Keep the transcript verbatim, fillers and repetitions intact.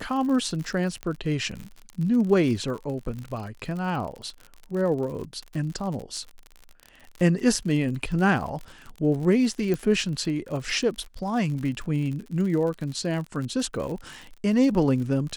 Commerce and transportation. New ways are opened by canals, railroads, and tunnels. An Isthmian canal will raise the efficiency of ships plying between New York and San Francisco, enabling them